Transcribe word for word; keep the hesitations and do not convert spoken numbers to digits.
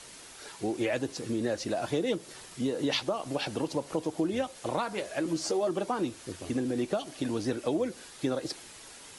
واعاده التامينات الى اخره يحظى بواحد الرتبه بروتوكوليه الرابع على المستوى البريطاني. كاين الملكه، كاين الوزير الاول، كاين رئيس